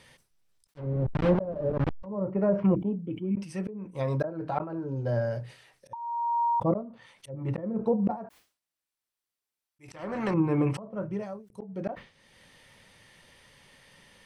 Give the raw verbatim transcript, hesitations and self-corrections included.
آه، مؤتمر كده اسمه كوب سبعة وعشرين، يعني ده اللي اتعمل آه، مؤخرا. كان بيتعمل كوب بقى، بيتعمل من من فتره كبيره قوي الكوب ده.